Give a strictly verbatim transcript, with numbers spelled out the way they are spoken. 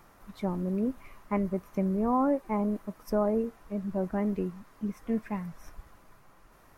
Germany, and with Semur and Auxois in Burgundy, eastern France.